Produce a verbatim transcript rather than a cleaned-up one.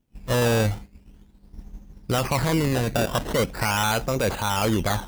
เออแล้วเขาให้มึงยังไปอัปเดตค้าตั้งแต่เช้าอยู่ปะ